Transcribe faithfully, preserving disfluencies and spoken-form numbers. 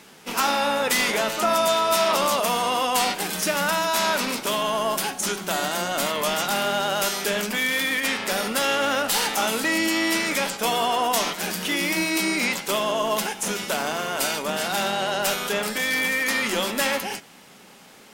ありがとうちゃんと伝わってるかなありがとうきっと伝わってるよね